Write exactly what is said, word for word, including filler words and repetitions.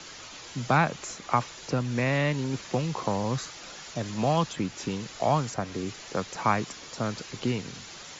But after many phone calls and more tweeting on Sunday, the tide turned again.